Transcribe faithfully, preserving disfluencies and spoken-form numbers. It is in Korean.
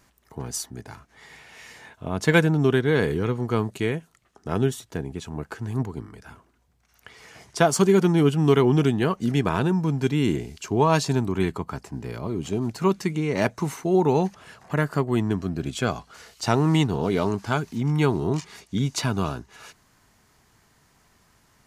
고맙습니다. 아, 제가 듣는 노래를 여러분과 함께 나눌 수 있다는 게 정말 큰 행복입니다. 자, 서디가 듣는 요즘 노래 오늘은요. 이미 많은 분들이 좋아하시는 노래일 것 같은데요. 요즘 트로트기 에프 포로 활약하고 있는 분들이죠. 장민호, 영탁, 임영웅, 이찬환.